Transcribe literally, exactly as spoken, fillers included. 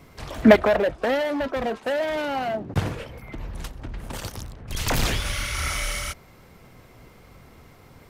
Me corretean, me corretean.